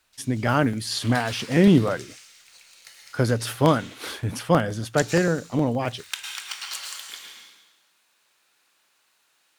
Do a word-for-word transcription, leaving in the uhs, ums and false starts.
Ngannou smash anybody because that's fun. It's fun. As a spectator, I'm gonna watch it.